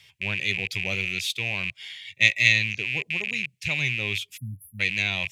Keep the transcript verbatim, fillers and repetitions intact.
weren't able to weather the storm. A- And what what are we telling those f- right now